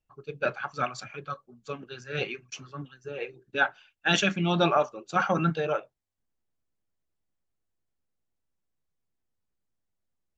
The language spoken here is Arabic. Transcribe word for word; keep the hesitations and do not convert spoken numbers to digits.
وتبدا تحافظ على صحتك ونظام غذائي ومش نظام غذائي وبتاع. انا شايف ان هو ده الافضل، صح ولا انت ايه رايك؟